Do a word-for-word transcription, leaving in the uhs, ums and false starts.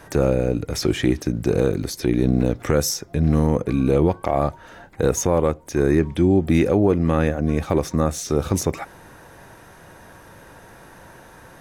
الأسوشيتد الأستراليان بريس إنه الوقعة صارت يبدو بأول ما يعني خلص ناس خلصت